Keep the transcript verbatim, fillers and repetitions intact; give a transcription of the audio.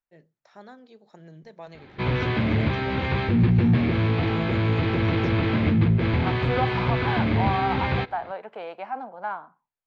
네, 다 남기고 갔는데 만약에 그 아 불러서 어 "안 됐다." 뭐 이렇게 얘기하는구나.